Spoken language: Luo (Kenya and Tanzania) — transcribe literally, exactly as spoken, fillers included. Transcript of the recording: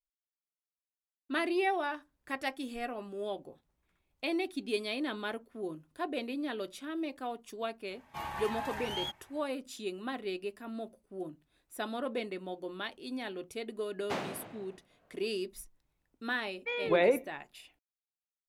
Mariewa kata kihero muogo en e kidieny aina mar kuon, ka bende inyalo chame ka ochwake, jomoko bende tuoye chieng' marege ka mok kuon. Samoro bende mogo ma inyalo ted godo biskut, crips, mae en starch.